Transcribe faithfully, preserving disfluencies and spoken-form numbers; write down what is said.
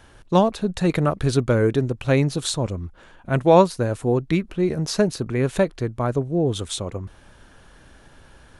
Lot had taken up his abode in the plains of Sodom, and was therefore deeply and sensibly affected by the wars of Sodom.